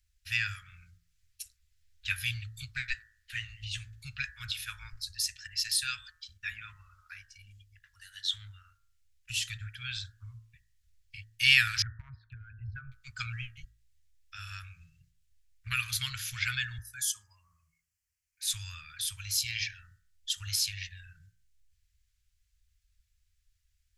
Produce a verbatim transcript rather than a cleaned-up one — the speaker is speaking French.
avait, euh, qui avait une, complète, enfin, une vision complètement différente de ses prédécesseurs, qui d'ailleurs euh, a été éliminé pour des raisons euh, plus que douteuses. Hein. Et, et euh, je pense que les hommes comme lui, euh, malheureusement, ne font jamais long feu sur, euh, sur, euh, sur les sièges, euh, sur les sièges de